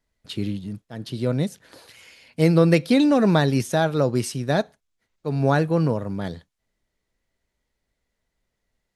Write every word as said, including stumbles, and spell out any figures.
chiri- tan chillones, en donde quieren normalizar la obesidad como algo normal.